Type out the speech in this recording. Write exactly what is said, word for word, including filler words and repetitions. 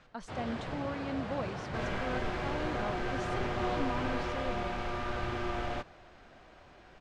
A stentorian voice was heard calling out the simple monosyllable.